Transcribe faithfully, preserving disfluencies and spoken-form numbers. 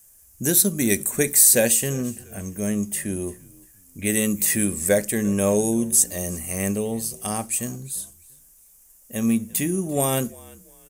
This will be a quick session. I'm going to get into vector nodes and handles options. And we do want